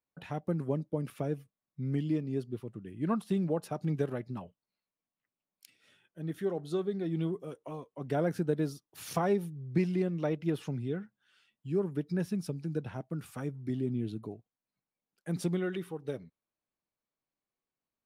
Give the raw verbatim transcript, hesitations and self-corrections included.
happened one point five million years before today. You're not seeing what's happening there right now. And if you're observing a, you know, a, a galaxy that is five billion light years from here, you're witnessing something that happened five billion years ago. And similarly for them.